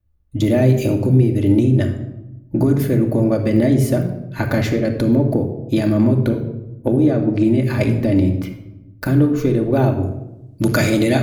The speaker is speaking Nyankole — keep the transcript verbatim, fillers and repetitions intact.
Julayi enkumi ibiri niina Godfrey Rukongwa Benaisa akashwera Tomoko Yamamoto ou yabugiine aha intaneti kandi obushwere bwabo bukahendera